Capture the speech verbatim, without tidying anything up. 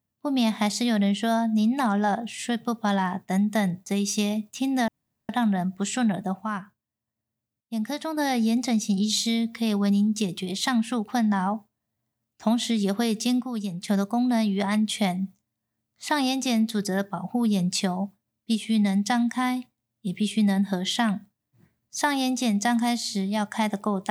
不免还是有人说您老了，睡不饱啦等等这一些听了让人不顺耳的话。眼科中的眼整形医师可以为您解决上述困扰，同时也会兼顾眼球的功能与安全。上眼睑主责保护眼球，必须能张开，也必须能合上。上眼睑张开时要开得够大，